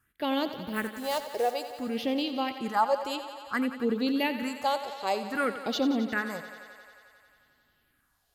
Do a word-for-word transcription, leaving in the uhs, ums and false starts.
काळांत भारतीयांक रवीक पुरुषणी वा इरावती आनी पुर्विल्ल्या ग्रीकांक हायद्रोट अशें म्हण्टाले.